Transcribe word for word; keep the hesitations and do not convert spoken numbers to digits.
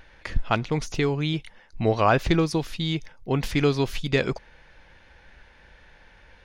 Handlungstheorie, Moralphilosophie und Philosophie der Ökonomie.